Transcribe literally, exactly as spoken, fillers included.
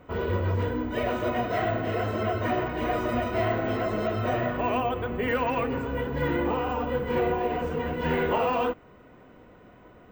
Attenzione!